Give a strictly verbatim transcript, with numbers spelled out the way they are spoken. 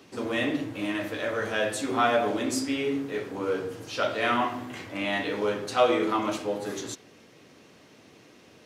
The wind, and if it ever had too high of a wind speed, it would shut down and it would tell you how much voltage is